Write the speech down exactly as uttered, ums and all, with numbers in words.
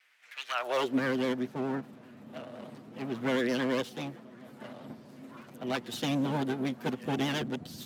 because I was mayor there before. Uh, it was very interesting. Uh, I'd like to see more that we could have put in it, but